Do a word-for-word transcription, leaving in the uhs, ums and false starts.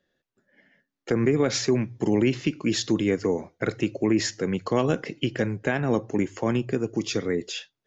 També va ser un prolífic historiador, articulista, micòleg i cantant a la Polifònica de Puig-reig.